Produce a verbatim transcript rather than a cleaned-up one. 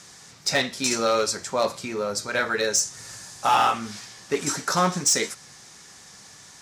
ten kilos or twelve kilos, whatever it is, um, that you could compensate for.